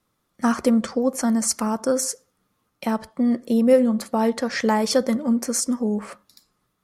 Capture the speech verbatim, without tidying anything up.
Nach dem Tod seines Vaters erbten Emil und Walter Schleicher den untersten Hof.